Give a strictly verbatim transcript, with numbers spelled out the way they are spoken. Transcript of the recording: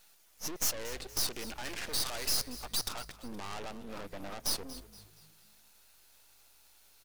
Sie zählt zu den einflussreichsten abstrakten Malern ihrer Generation.